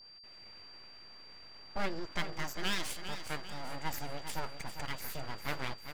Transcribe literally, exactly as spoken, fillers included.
Ой, ну тогда знаешь, вот это розовичок красиво, давай.